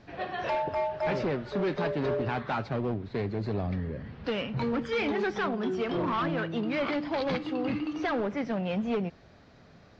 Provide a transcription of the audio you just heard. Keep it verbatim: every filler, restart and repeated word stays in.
而且是不是他觉得比他大超过五岁就是老女人？对，我记得你那时候上我们节目，好像有隐约就透露出像我这种年纪的女。